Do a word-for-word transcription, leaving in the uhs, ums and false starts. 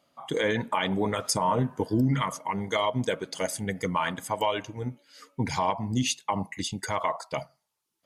Die aktuellen Einwohnerzahlen beruhen auf Angaben der betreffenden Gemeindeverwaltungen und haben nicht amtlichen Charakter.